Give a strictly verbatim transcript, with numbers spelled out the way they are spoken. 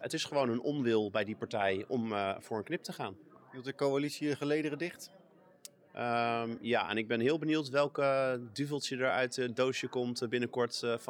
Het is gewoon een onwil bij die partij om uh, voor een knip te gaan. Hield de coalitie de gelederen dicht? Um, ja, en ik ben heel benieuwd welke duveltje er uit het doosje komt binnenkort uh, van